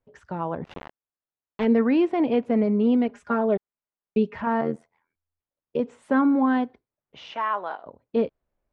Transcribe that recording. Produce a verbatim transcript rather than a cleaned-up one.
scholarship. And the reason it's an anemic scholarship because it's somewhat shallow. It